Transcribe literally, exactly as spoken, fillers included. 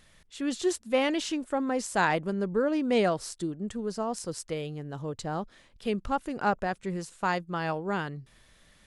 She was just vanishing from my side when the burly male student, who was also staying in the hotel, came puffing up after his five-mile run.